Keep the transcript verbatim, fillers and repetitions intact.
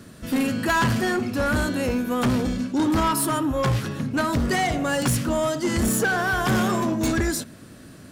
Ficar tentando em vão, o nosso amor não tem mais condição. Por isso